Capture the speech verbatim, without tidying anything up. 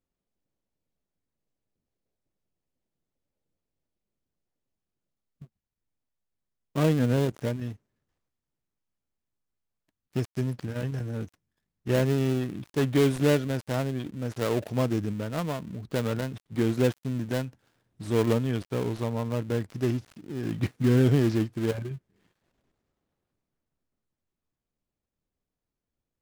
Aynen, evet, yani kesinlikle, aynen, evet. Yani, işte, gözler mesela, hani, bir mesela okuma dedim ben ama muhtemelen gözler şimdiden zorlanıyorsa o zamanlar belki de hiç, eee, gö göremeyecektir yani.